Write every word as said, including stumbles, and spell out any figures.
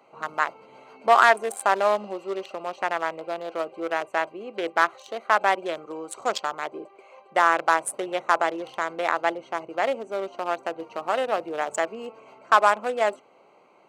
محمد. با عرض سلام حضور شما شنوندگان رادیو رضوی به بخش خبری امروز خوش آمدید. در بسته خبری شنبه اول شهریور هزار و چهارصد و چهار رادیو رضوی خبرهایی از